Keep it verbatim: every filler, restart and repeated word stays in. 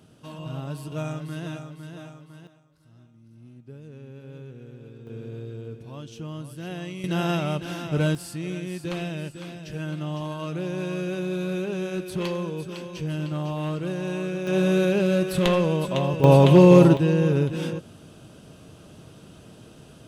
از غم پاشو زینب رسیده کنار تو، کنار تو آب آورده